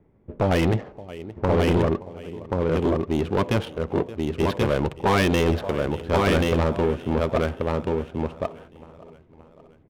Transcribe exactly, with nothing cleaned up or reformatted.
paini. Palvellaan, palvellaan viisivuotias, joku iskelee mut painiin, iskelee mut painiin, vähän tullut semmoista, vähän tullut semmoista